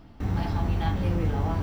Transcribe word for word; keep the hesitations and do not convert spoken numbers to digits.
ทำไมครั้งนี้นัดเร็วอยู่แล้วอ่ะ